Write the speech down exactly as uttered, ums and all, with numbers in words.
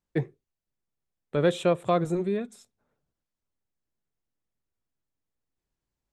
Okay. Bei welcher Frage sind wir jetzt?